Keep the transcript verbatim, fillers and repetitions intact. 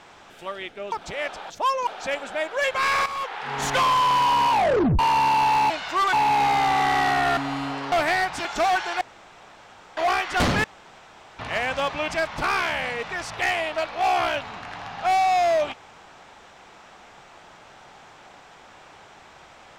Flurry it goes, chance, follow, save is made, rebound, score! And through it, Hansen toward the net, winds up in, and the Blue Jays tied this game at one. Oh!